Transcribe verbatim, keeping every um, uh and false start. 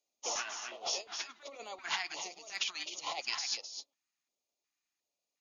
I don't know what haggis is. It's actually, it's haggis.